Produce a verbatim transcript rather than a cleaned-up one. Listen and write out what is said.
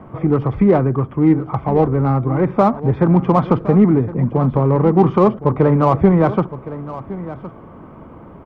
filosofía de construir a favor de la naturaleza, de ser mucho más sostenible en cuanto a los recursos, porque la innovación y la sostenibilidad